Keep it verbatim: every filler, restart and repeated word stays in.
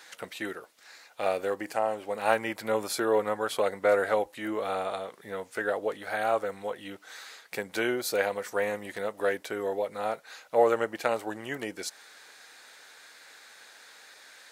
computer. Uh, there will be times when I need to know the serial number so I can better help you, uh, you know, figure out what you have and what you can do, say how much RAM you can upgrade to or whatnot. Or there may be times when you need this.